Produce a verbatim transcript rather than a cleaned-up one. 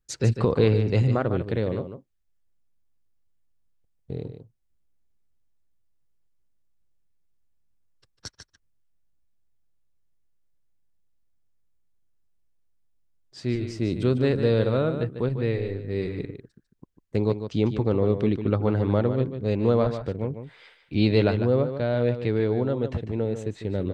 Es, co- eh, es de Marvel, creo, ¿no? Eh, sí, sí, yo de, de verdad, después de, de- Tengo tiempo que no veo películas buenas de Marvel, de nuevas, perdón, y de las nuevas, cada vez que veo una me termino decepcionando.